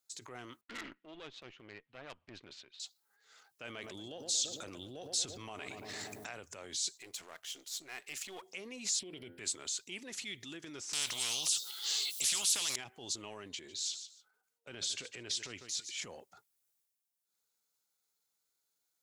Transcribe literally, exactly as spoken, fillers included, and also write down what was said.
Instagram, all those social media, they are businesses. They make lots and lots of money out of those interactions. Now, if you're any sort of a business, even if you live in the third world, if you're selling apples and oranges in a, st- in a street shop,